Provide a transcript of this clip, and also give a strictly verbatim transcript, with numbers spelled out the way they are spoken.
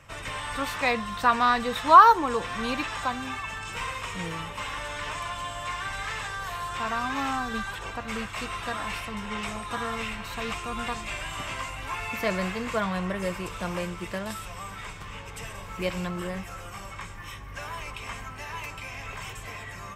Terus kayak sama Joshua mulu mirip kan. hmm. Sekarang mah terlicik, terastagfirullah, tersaiton, ter Seventeen kurang member gak sih? Tambahin kita lah biar enam belas.